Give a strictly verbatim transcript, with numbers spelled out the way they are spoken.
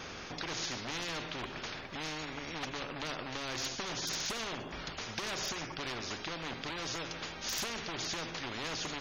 no crescimento e, e na, na, na expansão dessa empresa, que é uma empresa cem por cento piauiense, uma